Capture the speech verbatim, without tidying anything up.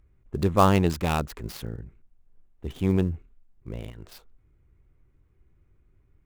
The divine is God's concern. The human, man's.